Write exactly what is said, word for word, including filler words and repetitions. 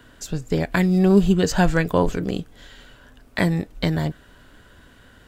was there. I knew he was hovering over me, and and I